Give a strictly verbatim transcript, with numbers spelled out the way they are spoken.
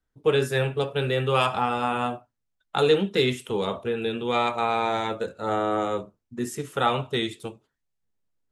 por exemplo, aprendendo a, a, a ler um texto, aprendendo a, a, a decifrar um texto.